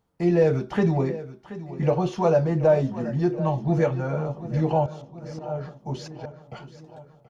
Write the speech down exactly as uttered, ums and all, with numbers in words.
Élève très doué, il reçoit la médaille de lieutenant-gouverneur durant son passage au Cégep.